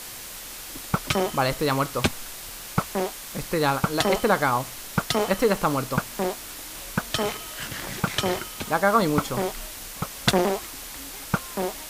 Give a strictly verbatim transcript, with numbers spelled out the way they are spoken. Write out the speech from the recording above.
Vale, este ya ha muerto. Este ya la, Este la ha cagado. Este ya está muerto. La ha cagado y mucho.